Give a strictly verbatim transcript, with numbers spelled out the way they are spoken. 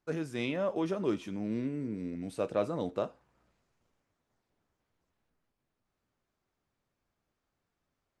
a resenha hoje à noite. Não, não se atrasa não, tá?